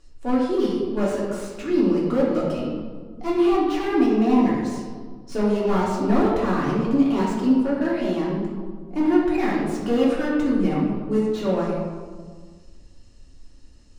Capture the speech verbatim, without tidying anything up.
for he was extremely good-looking and had charming manners, so he lost no time in asking for her hand, and her parents gave her to him with joy.